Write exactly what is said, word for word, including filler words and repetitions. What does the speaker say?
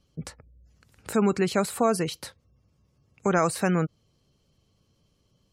Vermutlich aus Vorsicht oder aus Vernunft.